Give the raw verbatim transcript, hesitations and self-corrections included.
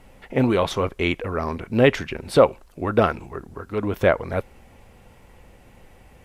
And we also have eight around nitrogen. So we're done. We're, we're good with that one. That